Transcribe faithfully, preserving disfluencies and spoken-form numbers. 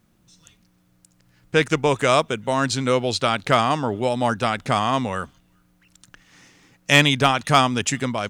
Pick the book up at barnes and nobles dot com or walmart dot com or any dot com that you can buy